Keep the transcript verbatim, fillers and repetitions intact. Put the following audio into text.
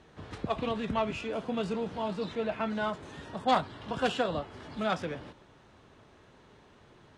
اكو نظيف ما بشي، اكو مزروف ما مزروف شو لحمنا، اخوان بقى الشغله مناسبه.